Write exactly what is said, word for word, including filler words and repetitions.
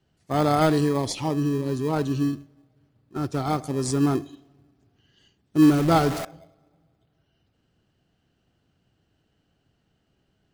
وعلى آله وأصحابه وأزواجه ما تعاقب الزمان. أما بعد،